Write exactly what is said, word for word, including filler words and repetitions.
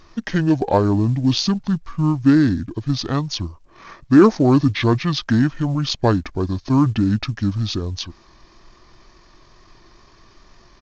The King of Ireland was simply purveyed of his answer. Therefore the judges gave him respite by the third day to give his answer.